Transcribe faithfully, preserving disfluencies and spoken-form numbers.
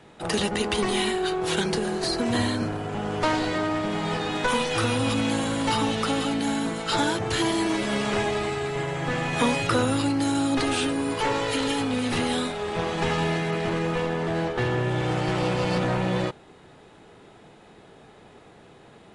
De la pépinière, fin de semaine. Encore une heure, encore une heure à peine. Encore une heure de jour et la nuit vient.